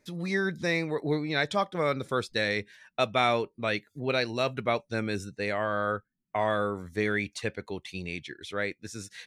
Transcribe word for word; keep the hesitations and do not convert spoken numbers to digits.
weird thing where, where you know I talked about on the first day about like what I loved about them is that they are are very typical teenagers, right? This is